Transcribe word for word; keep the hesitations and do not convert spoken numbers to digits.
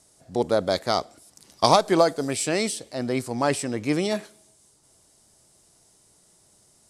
brought that back up. I hope you like the machines and the information they're giving you.